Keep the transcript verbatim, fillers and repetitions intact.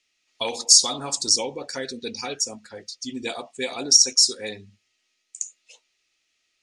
Auch zwanghafte Sauberkeit und Enthaltsamkeit dienen der Abwehr alles Sexuellen.